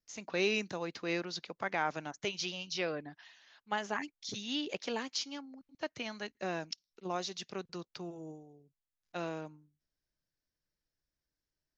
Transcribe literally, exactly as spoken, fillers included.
cinquenta, oito euros o que eu pagava na tendinha indiana. Mas aqui, é que lá tinha muita tenda, ah, loja de produto, ah,